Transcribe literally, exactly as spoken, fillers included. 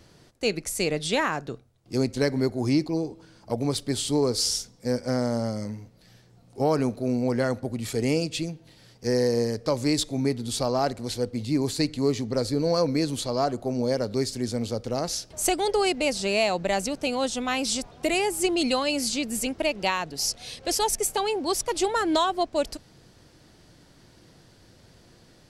teve que ser adiado. Eu entrego o meu currículo, algumas pessoas é, ah, olham com um olhar um pouco diferente, é, talvez com medo do salário que você vai pedir. Eu sei que hoje o Brasil não é o mesmo salário como era dois, três anos atrás. Segundo o I B G E, o Brasil tem hoje mais de treze milhões de desempregados, pessoas que estão em busca de uma nova oportunidade.